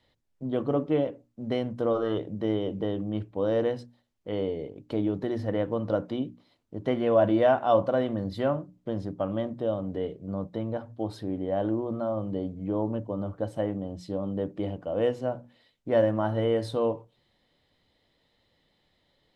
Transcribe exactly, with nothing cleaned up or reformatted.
Yo creo que dentro de, de- de mis poderes eh, que yo utilizaría contra ti, eh, te llevaría a otra dimensión, principalmente donde no tengas posibilidad alguna, donde yo me conozca esa dimensión de pies a cabeza. Y además de eso,